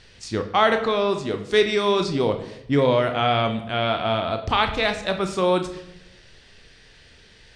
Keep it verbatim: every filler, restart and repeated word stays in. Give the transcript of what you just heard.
It's your articles, your videos, your, your um, uh, uh, podcast episodes.